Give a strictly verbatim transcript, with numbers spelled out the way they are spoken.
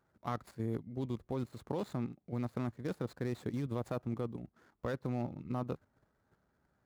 акции будут пользоваться спросом у иностранных инвесторов, скорее всего, и в двадцатом году. Поэтому надо